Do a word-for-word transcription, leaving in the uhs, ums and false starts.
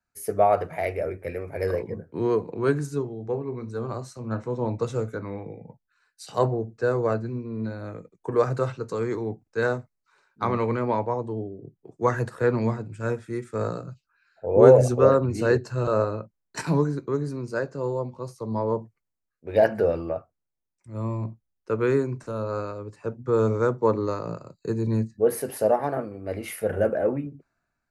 بعض بحاجة أو يتكلّموا في حاجة زي آه، كده. و ويجز وبابلو من زمان أصلًا من ألفين وتمنتاشر كانوا صحاب وبتاع، وبعدين كل واحد راح لطريقه وبتاع، إمم. عملوا أغنية مع بعض وواحد خان وواحد مش عارف إيه، ف حوار ويجز حوار بقى من كبير. ساعتها ويجز ويجز من ساعتها وهو مخصّم مع بابلو. بجد والله! آه. طب إيه أنت بتحب الراب والّا إيه دنيتك؟ بُص بصراحة أنا ما ليش في الراب أوي،